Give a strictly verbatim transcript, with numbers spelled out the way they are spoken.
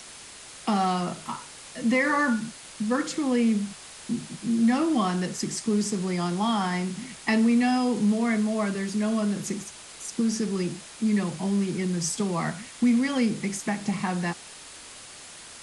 uh, there are virtually no one that's exclusively online, and we know more and more there's no one that's ex- exclusively, you know, only in the store. We really expect to have that